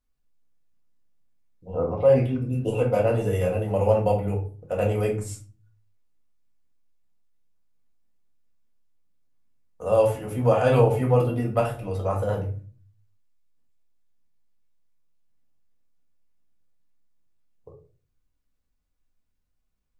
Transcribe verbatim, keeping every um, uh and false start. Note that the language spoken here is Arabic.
والله الجيل الجديد بيحب اغاني زي اغاني مروان بابلو، اغاني ويجز. اه، في في بقى حلو، وفي برضه دي البخت لو سمعتها دي.